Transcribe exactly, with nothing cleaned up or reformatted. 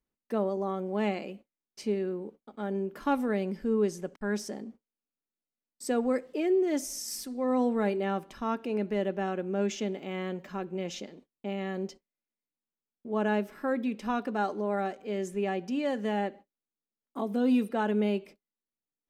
go a long way to uncovering who is the person. So we're in this swirl right now of talking a bit about emotion and cognition. And what I've heard you talk about, Laura, is the idea that although you've got to make